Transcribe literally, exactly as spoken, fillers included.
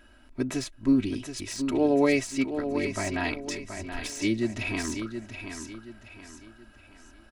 With this booty, he stole away secretly by night and proceeded to Hamburg.